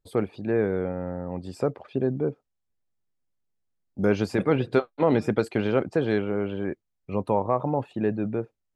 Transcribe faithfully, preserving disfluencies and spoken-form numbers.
Soit le filet, euh, on dit ça pour filet de bœuf? Bah, je sais pas justement, mais c'est parce que j'ai jamais- tu sais, j'ai- j'ai- j'ai- j'entends rarement filet de bœuf.